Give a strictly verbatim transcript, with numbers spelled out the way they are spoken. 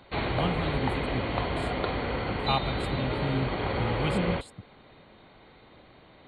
one hundred fifty bucks, and topics that include linguistics,